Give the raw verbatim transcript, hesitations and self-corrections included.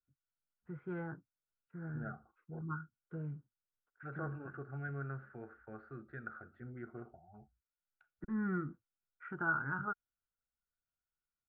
这些是呀，佛吗？对，那照这么说，他们那边的佛佛寺建得很金碧辉煌哦。嗯，是的。然后